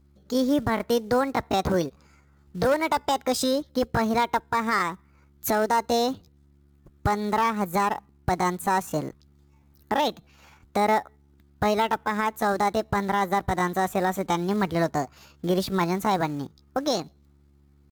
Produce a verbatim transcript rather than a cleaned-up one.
की ही भरती दोन टप्प्यात होईल. दोन टप्प्यात कशी की पहिला टप्पा हा चौदा ते पंधरा हजार पदांचा असेल. राईट. तर पहिला टप्पा हा चौदा ते पंधरा हजार पदांचा असेल असं त्यांनी म्हटलेलं होतं गिरीश महाजन साहेबांनी. ओके.